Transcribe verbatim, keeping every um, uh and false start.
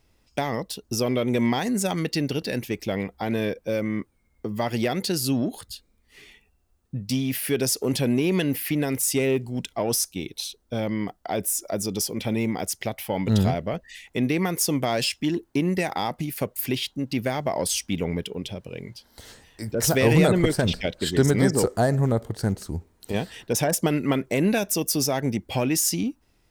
Bart, sondern gemeinsam mit den Drittentwicklern eine ähm, Variante sucht, die für das Unternehmen finanziell gut ausgeht, ähm, als, also das Unternehmen als Plattformbetreiber, mhm. indem man zum Beispiel in der A P I verpflichtend die Werbeausspielung mit unterbringt. Das Klar, wäre ja eine Möglichkeit gewesen. Stimme dir ne? zu hundert Prozent zu. Ja? Das heißt, man, man ändert sozusagen die Policy